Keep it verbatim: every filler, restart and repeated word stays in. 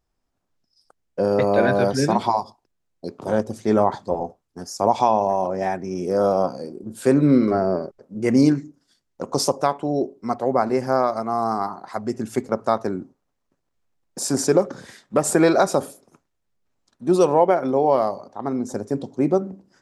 التلاتة أه في ليلة. الصراحة التلاتة في ليلة واحدة. اه الصراحة يعني أه الفيلم أه جميل. القصة بتاعته متعوب عليها، أنا حبيت الفكرة بتاعت السلسلة. بس للأسف الجزء الرابع اللي هو اتعمل من سنتين تقريبا